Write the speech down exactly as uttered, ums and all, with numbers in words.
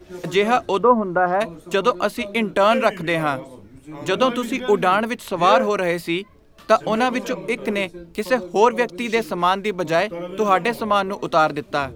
ਅਜਿਹਾ ਉਦੋਂ ਹੁੰਦਾ ਹੈ ਜਦੋਂ ਅਸੀਂ ਇੰਟਰਨ ਰੱਖਦੇ ਹਾਂ। ਜਦੋਂ ਤੁਸੀਂ ਉਡਾਣ ਵਿੱਚ ਸਵਾਰ ਹੋ ਰਹੇ ਸੀ ਤਾਂ ਉਨ੍ਹਾਂ ਵਿੱਚੋਂ ਇੱਕ ਨੇ ਕਿਸੇ ਹੋਰ ਵਿਅਕਤੀ ਦੇ ਸਮਾਨ ਦੀ ਬਜਾਏ ਤੁਹਾਡੇ ਸਮਾਨ ਨੂੰ ਉਤਾਰ ਦਿੱਤਾ।